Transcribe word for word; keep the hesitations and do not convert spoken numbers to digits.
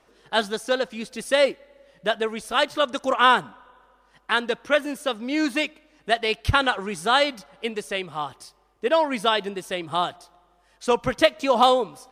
As the Salaf used to say, that the recital of the Quran and the presence of music, that they cannot reside in the same heart. They don't reside in the same heart. So protect your homes.